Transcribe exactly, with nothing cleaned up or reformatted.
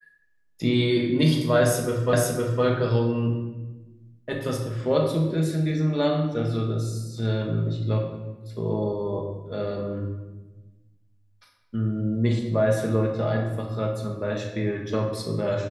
die nicht weiße, Be- weiße Bevölkerung etwas bevorzugt ist in diesem Land. Also das, ähm, ich glaube, so ähm, nicht weiße Leute einfacher zum Beispiel Jobs oder